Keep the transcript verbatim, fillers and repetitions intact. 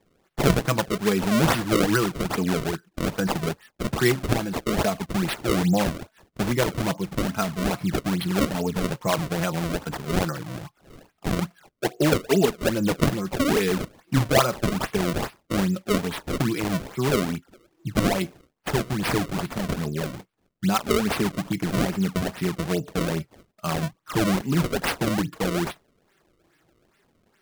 to come up with ways, and this is where we really push the wheel offensively, to create time and space opportunities for Lamar. But we got to come up with some kind of blocking schemes and right now with all the problems they have on the offensive line right now. Um, or, or, and then the pillar two is, you've got to finish those in overs two and three by choking the safety's attention away. Not letting the safety keep his eyes in the backfield the whole play, um, creating at least extended plays